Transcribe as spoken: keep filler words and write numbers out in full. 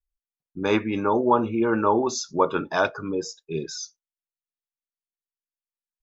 Maybe no one here knows what an alchemist is.